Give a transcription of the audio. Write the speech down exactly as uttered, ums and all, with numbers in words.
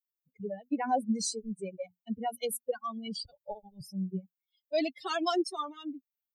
biraz düşünceli, biraz espri anlayışı olsun diye. Böyle karman çorman bir